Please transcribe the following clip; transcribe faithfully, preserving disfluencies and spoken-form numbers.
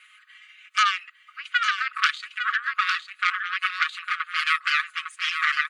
And we found a good question. There were a couple questions, found a really good question from a fan out there who's been staying on our